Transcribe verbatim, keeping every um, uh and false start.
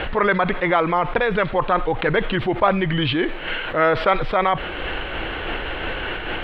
problématique également très importante au Québec qu'il ne faut pas négliger. Euh, ça, ça n'a